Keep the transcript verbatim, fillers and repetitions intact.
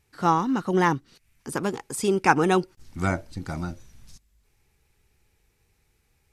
khó mà không làm. Dạ vâng ạ, xin cảm ơn ông. Vâng, xin cảm ơn.